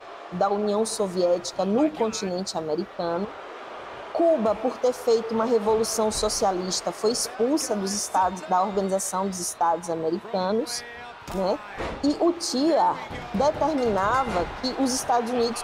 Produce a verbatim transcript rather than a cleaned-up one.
da União Soviética no continente americano. Cuba, por ter feito uma revolução socialista, foi expulsa dos estados, da Organização dos Estados Americanos, né? E o T I A R determinava que os Estados Unidos